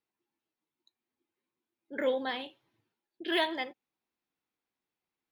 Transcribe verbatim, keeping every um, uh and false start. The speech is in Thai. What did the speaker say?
รู้ไหม เรื่องนั้น